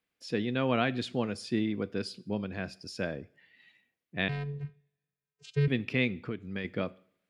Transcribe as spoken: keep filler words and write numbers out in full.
Say, "You know what? I just wanna see what this woman has to say." And Stephen King couldn't make up